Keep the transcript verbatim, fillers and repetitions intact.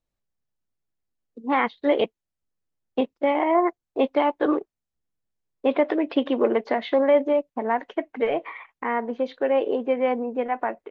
হ্যাঁ, আসলে এ- এটা এটা তুমি এটা তুমি ঠিকই বলেছো। আসলে যে খেলার ক্ষেত্রে আহ, বিশেষ করে এই যে যে নিজেরা